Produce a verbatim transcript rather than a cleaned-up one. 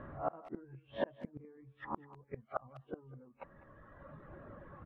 after secondary school in Austin.